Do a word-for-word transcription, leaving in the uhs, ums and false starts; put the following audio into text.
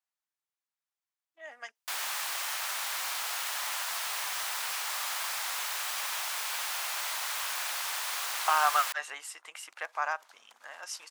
É, mas... Ah, mano, mas aí você tem que se preparar bem, né? Assim,